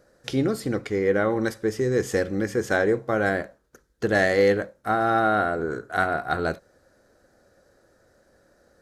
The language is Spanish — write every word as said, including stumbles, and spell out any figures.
Kino, sino que era una especie de ser necesario para traer al- a, a la